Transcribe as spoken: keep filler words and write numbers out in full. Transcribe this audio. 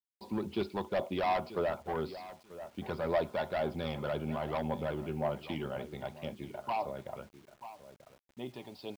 just looked up the odds for that horse because I like that guy's name, but I didn't. I almost I didn't want to cheat or anything. I can't do that, so I got it. Nate Dickinson.